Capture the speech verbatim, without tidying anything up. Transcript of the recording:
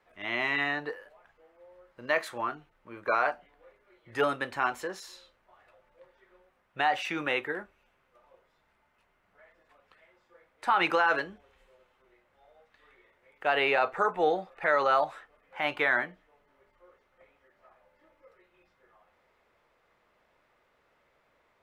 And the next one, we've got Dellin Betances, Matt Shoemaker, Tommy Glavine. Got a uh, purple parallel, Hank Aaron.